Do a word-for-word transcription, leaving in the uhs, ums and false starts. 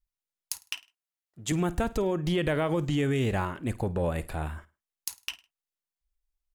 Jumatatu ndiendaga guthie wira ni kuboeka.